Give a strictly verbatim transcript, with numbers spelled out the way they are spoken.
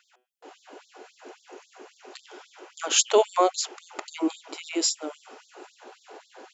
а что макс попке неинтересного